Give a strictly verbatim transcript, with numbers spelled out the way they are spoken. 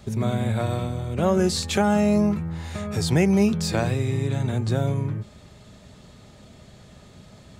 With my heart, all this trying has made me tight, and I don't